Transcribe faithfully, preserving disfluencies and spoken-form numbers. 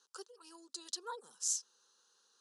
Couldn't we all do it among us?